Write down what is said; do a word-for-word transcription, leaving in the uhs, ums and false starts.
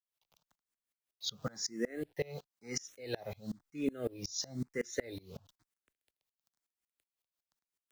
Su presidente es el argentino Vicente Celio.